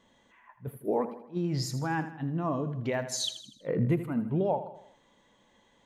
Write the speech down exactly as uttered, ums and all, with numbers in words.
The fork is when a node gets a different block